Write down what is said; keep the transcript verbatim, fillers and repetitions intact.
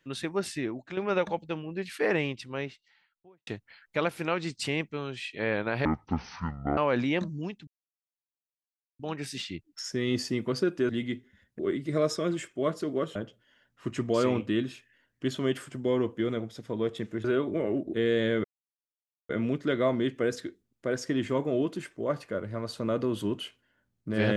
Não sei você, o clima da Copa do Mundo é diferente, mas, poxa, aquela final de Champions, é, na reta final ali é muito bom de assistir. Sim, sim, com certeza. Ligue. E em relação aos esportes, eu gosto bastante. Futebol é um Sim, deles, principalmente futebol europeu, né? Como você falou, a Champions. Eu, é, é muito legal mesmo. Parece que, parece que eles jogam outro esporte, cara, relacionado aos outros, né? verdade.